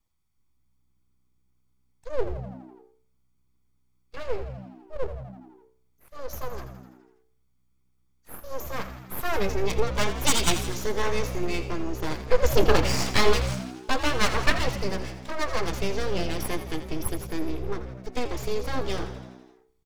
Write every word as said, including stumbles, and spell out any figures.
そうですね、もうバッチリです。さすがですね、このさん。すごい。あの、わかんない、わかんないですけど、トナさんが製造業いらっしゃったっておっしゃってたんで、まあ、例えば製造業